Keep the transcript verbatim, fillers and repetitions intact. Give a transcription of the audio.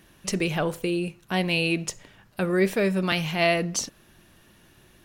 to be healthy. I need a roof over my head.